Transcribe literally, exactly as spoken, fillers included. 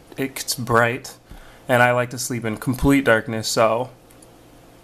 it's bright, and I like to sleep in complete darkness, so